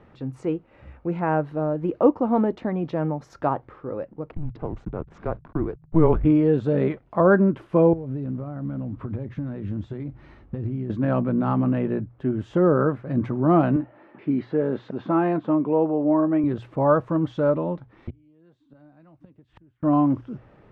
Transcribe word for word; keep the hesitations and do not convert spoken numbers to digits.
agency. We have uh, the Oklahoma Attorney General, Scott Pruitt. What can you tell us about Scott Pruitt? Well, he is an ardent foe of the Environmental Protection Agency that he has now been nominated to serve and to run. He says the science on global warming is far from settled. He is, uh, I don't think it's too strong